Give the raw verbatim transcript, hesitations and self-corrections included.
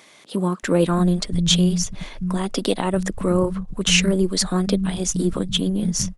He walked right on into the chase, glad to get out of the grove, which surely was haunted by his evil genius.